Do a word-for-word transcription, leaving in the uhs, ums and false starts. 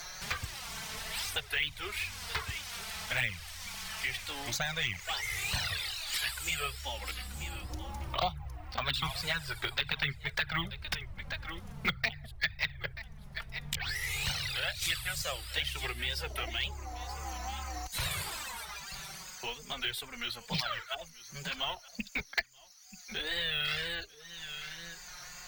Atentos. Peraí. Isto... Não saiam daí. É comida de pobre. É comida de pobre. Oh, estava aqui cozinhados. É que eu tenho que estar cru. É que eu tenho que estar cru. E atenção, tem sobremesa também. Foda, mandei a sobremesa para o lado. Não tem mal.